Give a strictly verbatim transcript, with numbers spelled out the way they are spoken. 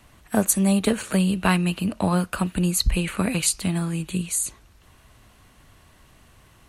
alternatively by making oil companies pay for externalities.